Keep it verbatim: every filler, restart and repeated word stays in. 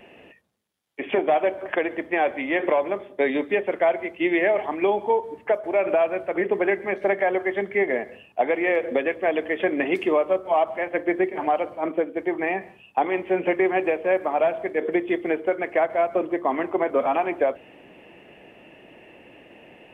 इससे ज्यादा कड़ी टिप्पणी आती है। ये प्रॉब्लम यूपीए सरकार की की हुई है और हम लोगों को इसका पूरा अंदाज है, तभी तो बजट में इस तरह के एलोकेशन किए गए। अगर ये बजट में एलोकेशन नहीं किया हुआ था तो आप कह सकते थे कि हमारा हम सेंसिटिव नहीं है, हम इनसेंसिटिव है। जैसे महाराष्ट्र के डिप्टी चीफ मिनिस्टर ने क्या कहा था, उनके कॉमेंट को मैं दोहराना नहीं चाहता।